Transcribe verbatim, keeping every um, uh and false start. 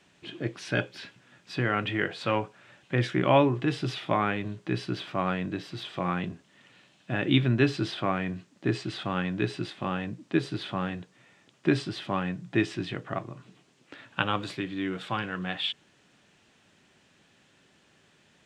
except say around here. So basically all this is fine, this is fine, this is fine, uh, even this is fine, this is fine, this is fine, this is fine, this is fine, this is your problem. And obviously if you do a finer mesh,